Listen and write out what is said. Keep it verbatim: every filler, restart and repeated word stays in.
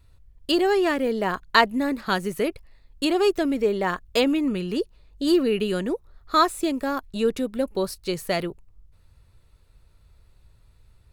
ఇరవై ఆరు ఏళ్ల అద్నాన్ హాజిజెడ్, ఇరవై తొమ్మిది ఏళ్ల ఎమిన్ మిల్లీ ఈ వీడియోను హాస్యంగా యూట్యూబ్లో పోస్ట్ చేశారు.